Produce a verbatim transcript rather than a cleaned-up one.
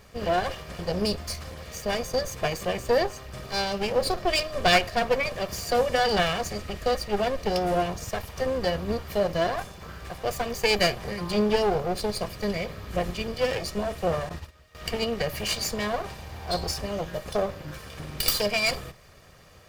uh, the meat slices by slices. Uh, we also put in bicarbonate of soda last. It's because we want to uh, soften the meat further. Of course, some say that uh, ginger will also soften it, but ginger is more for killing the fishy smell or the smell of the pork. Use your hand